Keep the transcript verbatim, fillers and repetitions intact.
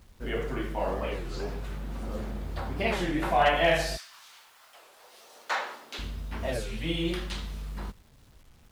We are pretty far away from it. We can actually define S as V